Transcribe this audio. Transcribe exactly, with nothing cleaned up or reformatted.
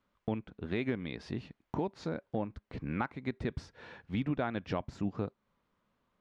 und regelmäßig kurze und knackige Tipps, wie du deine Jobsuche